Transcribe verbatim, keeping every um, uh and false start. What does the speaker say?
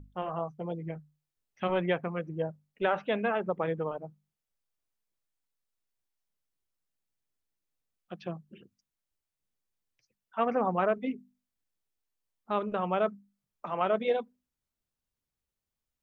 हाँ हाँ, समझ गया समझ गया समझ गया। क्लास के अंदर आया था पानी दोबारा? अच्छा। हाँ मतलब हमारा भी। हाँ मतलब हमारा हमारा भी है ना।